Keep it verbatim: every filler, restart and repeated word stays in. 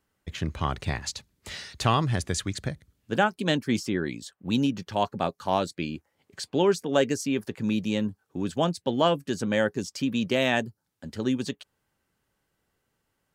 Fiction podcast. Tom has this week's pick. The documentary series, We Need to Talk About Cosby, explores the legacy of the comedian who was once beloved as America's T V dad until he was accused